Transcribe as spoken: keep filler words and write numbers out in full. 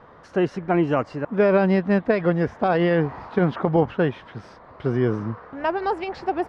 z tej sygnalizacji. Teraz nie, nie tego nie staje, ciężko było przejść przez, przez jezdnię. Na pewno zwiększy to bezpieczeństwo.